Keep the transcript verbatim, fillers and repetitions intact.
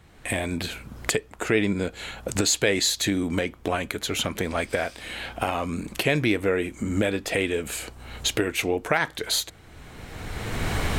and t- creating the the space to make blankets or something like that um, can be a very meditative spiritual practice.